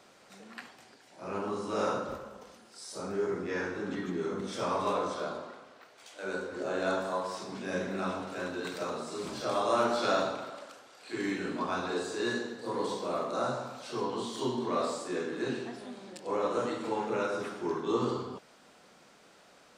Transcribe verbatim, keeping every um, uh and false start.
Aramızda sanıyorum geldim bilmiyorum. Çağlarca. Evet bir ayağa kalksın. Nermin Hanım kendini tanısın. Çağlarca köyünün mahallesi Toroslar'da. Çoğunuz Sulturas diyebilir. Orada bir kooperatif kurdu.